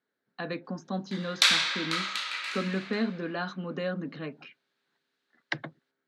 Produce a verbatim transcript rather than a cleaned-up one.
avec Konstantinos Martenis comme le père de l'art moderne grec.